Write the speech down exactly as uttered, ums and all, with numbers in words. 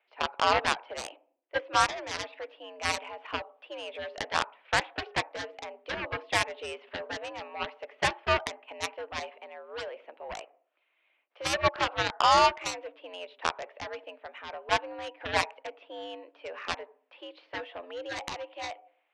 talk all about today. This Modern Manners for Teen guide has helped teenagers adopt fresh perspectives and doable strategies for living a more successful and connected life in a really simple way. Today we'll cover all kinds of teenage topics, everything from how to lovingly correct a teen to how to teach social media etiquette,